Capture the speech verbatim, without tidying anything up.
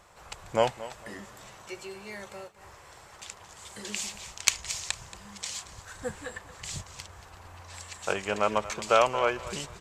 No? No. Did you hear about Are you gonna knock it down, right?